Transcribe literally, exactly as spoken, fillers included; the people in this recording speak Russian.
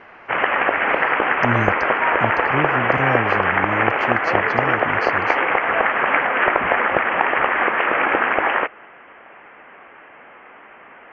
Нет, открой в браузере, научиться делать массаж.